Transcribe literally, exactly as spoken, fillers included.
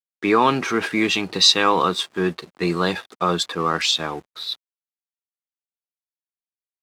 Beyond refusing to sell us food, they left us to ourselves.